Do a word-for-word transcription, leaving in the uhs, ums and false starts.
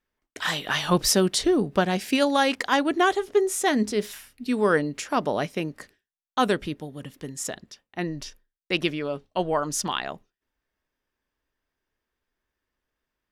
I, I hope so too, but I feel like I would not have been sent if you were in trouble. I think other people would have been sent. And they give you a, a warm smile.